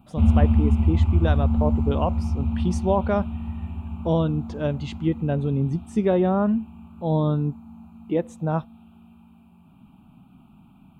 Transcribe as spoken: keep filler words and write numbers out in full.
Es sind zwei P S P-Spiele, einmal Portable Ops und Peace Walker. Und ähm, die spielten dann so in den siebziger Jahren. Und jetzt nach